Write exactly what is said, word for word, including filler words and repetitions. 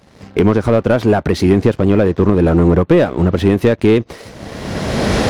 hemos dejado atrás la presidencia española de turno de la Unión Europea, una presidencia que